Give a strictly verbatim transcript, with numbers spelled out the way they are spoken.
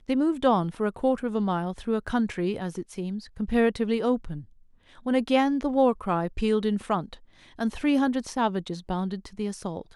They moved on for a quarter of a mile through a country, as it seems, comparatively open, when again the war cry pealed in front, and three hundred savages bounded to the assault.